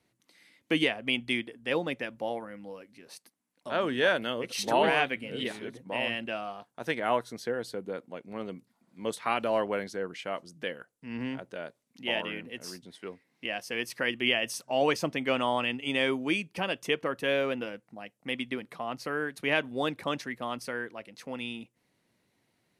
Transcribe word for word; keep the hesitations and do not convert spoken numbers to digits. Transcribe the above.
But yeah, I mean, dude, they will make that ballroom look just um, oh yeah, no, it's extravagant, it's, dude. It's and uh, I think Alex and Sarah said that like one of the most high dollar weddings they ever shot was there mm-hmm. at that. Yeah, dude, it's at Regents Field. Yeah, so it's crazy, but yeah, it's always something going on, and you know, we kind of tipped our toe into like maybe doing concerts. We had one country concert like in twenty